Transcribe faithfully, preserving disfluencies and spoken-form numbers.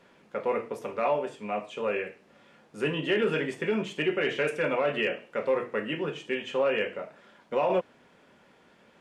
в которых пострадало восемнадцать человек. За неделю зарегистрировано четыре происшествия на воде, в которых погибло четыре человека. Главное